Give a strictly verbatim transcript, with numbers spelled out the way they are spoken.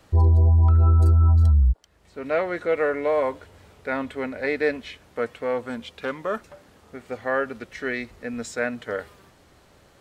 So now we got our log down to an eight inch by twelve inch timber with the heart of the tree in the center.